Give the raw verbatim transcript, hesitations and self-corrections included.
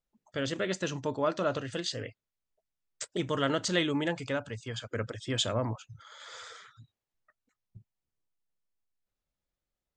Pero siempre que estés un poco alto, la Torre Eiffel se ve. Y por la noche la iluminan que queda preciosa, pero preciosa, vamos.